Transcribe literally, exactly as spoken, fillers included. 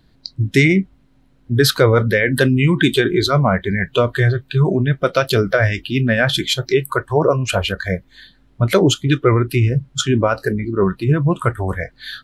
they discover that the new teacher is a martinet. तो आप कह सकते हो उन्हें पता चलता है कि नया शिक्षक एक कठोर अनुशासक है, मतलब उसकी जो प्रवृत्ति है, उसकी जो बात करने की प्रवृत्ति है बहुत कठोर है.